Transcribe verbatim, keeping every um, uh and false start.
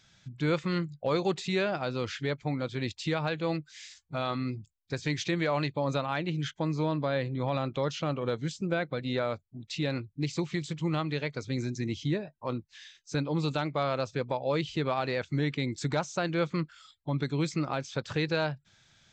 dürfen. Eurotier, also Schwerpunkt natürlich Tierhaltung. Ähm, deswegen stehen wir auch nicht bei unseren eigentlichen Sponsoren bei New Holland Deutschland oder Wüstenberg, weil die ja mit Tieren nicht so viel zu tun haben direkt. Deswegen sind sie nicht hier und sind umso dankbarer, dass wir bei euch hier bei A D F Milking zu Gast sein dürfen und begrüßen als Vertreter